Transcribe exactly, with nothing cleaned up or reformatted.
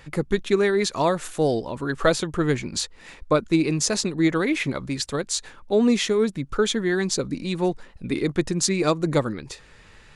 Capitularies are full of repressive provisions, but the incessant reiteration of these threats only shows the perseverance of the evil and the impotency of the government.